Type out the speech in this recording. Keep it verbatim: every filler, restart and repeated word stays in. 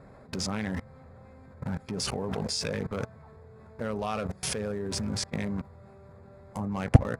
designer. It feels horrible to say, but there are a lot of failures in this game on my part.